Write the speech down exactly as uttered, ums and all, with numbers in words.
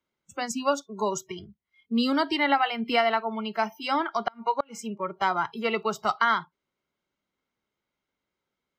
suspensivos ghosting. Ni uno tiene la valentía de la comunicación o tampoco les importaba. Y yo le he puesto A.